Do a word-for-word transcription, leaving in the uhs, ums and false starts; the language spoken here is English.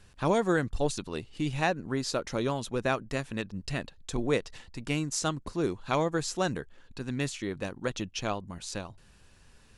However impulsively, he hadn't reached out Troyon's without definite intent, to wit, to gain some clue, however slender, to the mystery of that wretched child Marcel.